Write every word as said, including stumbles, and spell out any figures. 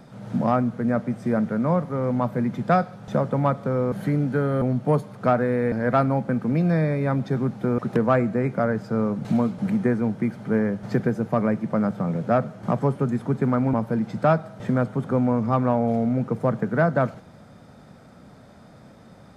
M-a împenit piții antrenor, m-a felicitat și automat, fiind un post care era nou pentru mine, i-am cerut câteva idei care să mă ghideze un pic spre ce trebuie să fac la echipa națională. Dar a fost o discuție, mai mult m-a felicitat și mi-a spus că mă am la o muncă foarte grea, dar